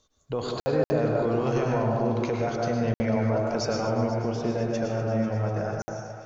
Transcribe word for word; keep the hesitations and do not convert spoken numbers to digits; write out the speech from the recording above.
دختری در گروه ما بود که وقتی نمی آمد پسرها می پرسیدند چرا نیامده است.